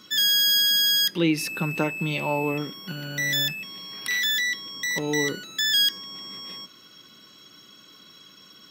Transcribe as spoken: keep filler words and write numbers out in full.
please contact me over uh, over